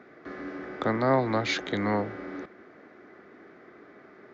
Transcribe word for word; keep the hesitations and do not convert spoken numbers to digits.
канал наше кино